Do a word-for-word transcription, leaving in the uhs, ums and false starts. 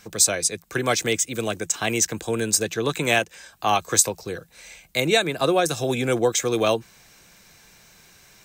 precise. It pretty much makes even like the tiniest components that you're looking at uh, crystal clear. And yeah, I mean, otherwise the whole unit works really well.